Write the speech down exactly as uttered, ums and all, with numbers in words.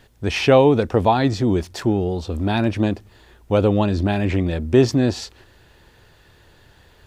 the show that provides you with tools of management, whether one is managing their business,